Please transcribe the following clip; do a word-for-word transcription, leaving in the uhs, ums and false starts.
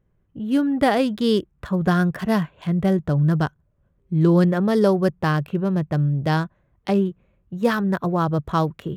ꯌꯨꯝꯗ ꯑꯩꯒꯤ ꯊꯧꯗꯥꯡ ꯈꯔ ꯍꯦꯟꯗꯜ ꯇꯧꯅꯕ ꯂꯣꯟ ꯑꯃ ꯂꯧꯕ ꯇꯥꯈꯤꯕ ꯃꯇꯝꯗ ꯑꯩ ꯌꯥꯝꯅ ꯑꯋꯥꯕ ꯐꯥꯎꯈꯤ꯫